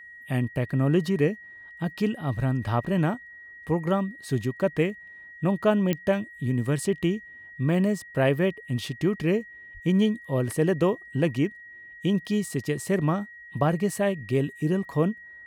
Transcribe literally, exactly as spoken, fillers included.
and technology ᱨᱮ ᱟᱹᱠᱤᱞ ᱟᱵᱷᱨᱟᱱ ᱫᱷᱟᱯ ᱨᱮᱱᱟᱜ ᱯᱨᱳᱜᱨᱟᱢ ᱥᱩᱡᱩᱠ ᱠᱟᱛᱮ ᱱᱚᱝᱠᱟᱱ ᱢᱤᱫᱴᱟᱝ ᱤᱭᱩᱱᱤᱣᱮᱨᱥᱤᱴᱤ ᱢᱮᱱᱮᱡᱰᱼᱯᱨᱟᱭᱵᱷᱮᱴ ᱤᱱᱥᱴᱤᱴᱤᱭᱩᱴ ᱨᱮ ᱤᱧᱤᱧ ᱚᱞ ᱥᱮᱞᱮᱫᱚᱜ ᱞᱟᱹᱜᱤᱫ, ᱤᱧ ᱠᱤ ᱥᱮᱪᱮᱫ ᱥᱮᱨᱢᱟ ᱵᱟᱨᱜᱮᱥᱟᱭ ᱜᱮᱞ ᱤᱨᱟᱹᱞ ᱠᱷᱚᱱ